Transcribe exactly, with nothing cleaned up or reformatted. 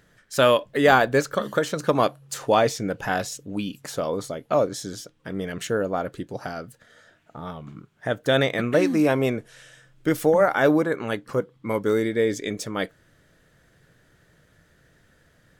So, yeah, this question's come up twice in the past week. So I was like, oh, this is, I mean, I'm sure a lot of people have um, have done it. And lately, I mean, before I wouldn't like put mobility days into my